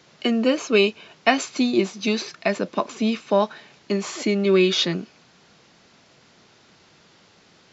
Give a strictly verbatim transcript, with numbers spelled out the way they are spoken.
In this way, S T is used as a proxy for insinuation.